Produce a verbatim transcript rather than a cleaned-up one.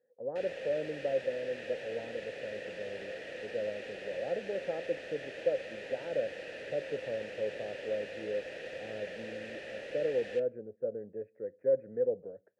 A lot of farming by banning, but a lot of accountability, which I like as well. A lot of more topics to discuss. We've got to touch upon Pocock right here. Uh, the uh, federal judge in the Southern District, Judge Middlebrook,